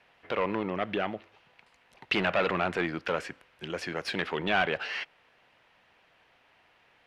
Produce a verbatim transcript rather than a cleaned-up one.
però noi non abbiamo piena padronanza di tutta la, la situazione fognaria.